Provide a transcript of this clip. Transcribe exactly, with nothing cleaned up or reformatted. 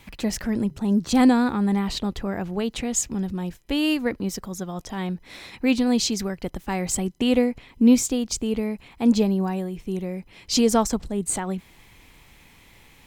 actress currently playing Jenna on the national tour of Waitress, one of my favorite musicals of all time. Regionally, she's worked at the Fireside Theater, New Stage Theater, and Jenny Wiley Theater. She has also played Sally